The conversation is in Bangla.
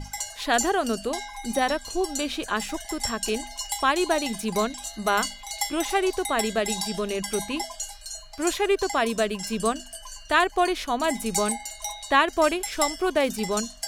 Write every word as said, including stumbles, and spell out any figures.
সাধারণত, যারা খুব বেশি আসক্ত থাকেন পারিবারিক জীবন বা প্রসারিত পারিবারিক জীবনের প্রতি, প্রসারিত পারিবারিক জীবন, তারপরে সমাজ জীবন, তারপরে সম্প্রদায় জীবন।